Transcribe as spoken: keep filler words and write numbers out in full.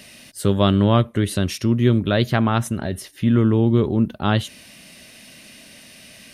So war Noack durch sein Studium gleichermaßen als Philologe und Archäologe